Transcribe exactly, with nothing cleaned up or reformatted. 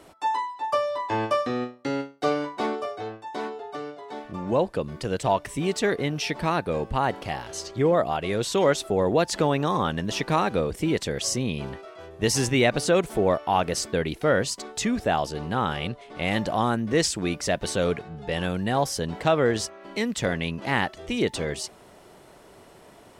Welcome to the Talk Theater in Chicago podcast, your audio source for what's going on in the Chicago theater scene. This is the episode for August thirty-first, two thousand nine, and on this week's episode, Benno Nelson covers interning at theaters.